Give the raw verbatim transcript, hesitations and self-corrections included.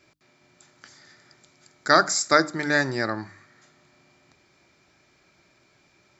как стать миллионером